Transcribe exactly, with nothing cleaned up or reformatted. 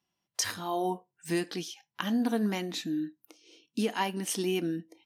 trau wirklich anderen Menschen ihr eigenes Leben